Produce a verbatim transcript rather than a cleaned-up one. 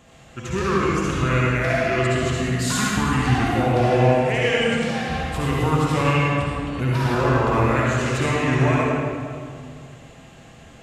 The Twitter and Instagram at Justice is super easy to follow along, and for the first time in forever, I'm actually telling you what,